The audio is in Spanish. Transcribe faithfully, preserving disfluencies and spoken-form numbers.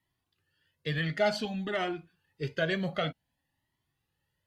En el caso umbral, estaremos calculando